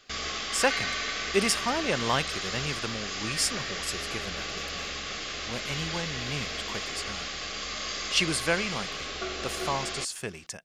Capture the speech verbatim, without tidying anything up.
Second, it is highly unlikely that any of the more recent horses given that nickname were anywhere near as quick as her. She was very likely the fastest filly to